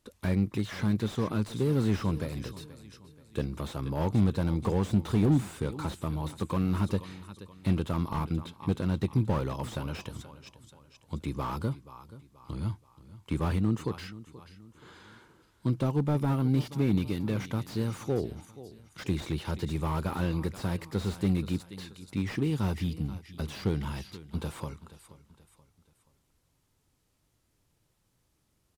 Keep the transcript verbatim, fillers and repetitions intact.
Eigentlich scheint es so, als wäre sie schon beendet. Denn was am Morgen mit einem großen Triumph für Kaspar Maus begonnen hatte, endete am Abend mit einer dicken Beule auf seiner Stirn. Und die Waage? Naja, die war hin und futsch. Und darüber waren nicht wenige in der Stadt sehr froh. Schließlich hatte die Waage allen gezeigt, dass es Dinge gibt, die schwerer wiegen als Schönheit und Erfolg.